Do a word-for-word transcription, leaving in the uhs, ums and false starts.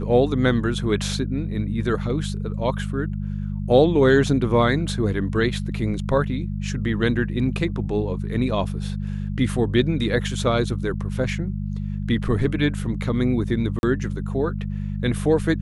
all the members who had sitten in either house at Oxford, all lawyers and divines who had embraced the king's party should be rendered incapable of any office, be forbidden the exercise of their profession, be prohibited from coming within the verge of the court, and forfeit